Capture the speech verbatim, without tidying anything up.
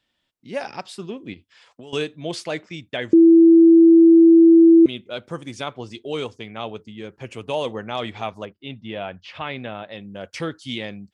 Yeah, absolutely. Will it most likely diver- I mean, a perfect example is the oil thing now with the uh, petrodollar, where now you have like India and China and uh, Turkey and